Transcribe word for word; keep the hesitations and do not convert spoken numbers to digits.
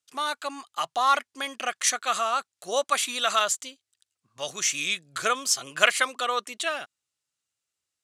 अस्माकम् अपार्टमेण्ट् रक्षकः कोपशीलः अस्ति, बहु शीघ्रं सङ्घर्षं करोति च।